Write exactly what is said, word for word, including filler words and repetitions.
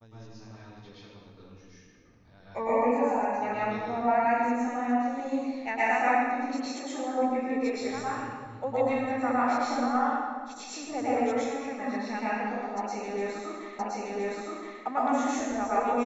insan hayatı yaşamadıklarını düşünüyorum. Yani Organize zaten. Yani bu evet. konulardaki insan hayatı değil. Yani sen bugün bir iş çıkışında bir gün geçirsen, o gün mesela akşamına hiç kimseyle görüşmek istemediğin için kendini fotoğraf çekiliyorsun, çekiliyorsun. Ama düşün mesela o